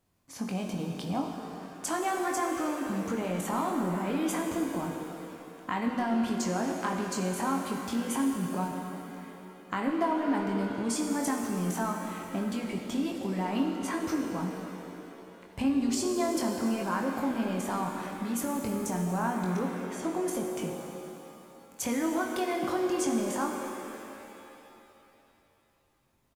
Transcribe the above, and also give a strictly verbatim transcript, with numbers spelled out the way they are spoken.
소개해 드릴게요. 천연 화장품 봉프레에서 모바일 상품권, 아름다운 비주얼 아비주에서 뷰티 상품권, 아름다움을 만드는 우신 화장품에서 앤듀 뷰티 온라인 상품권, 백육십 년 전통의 마루코메에서 미소 된장과 누룩 소금 세트, 젤로 확 깨는 컨디션에서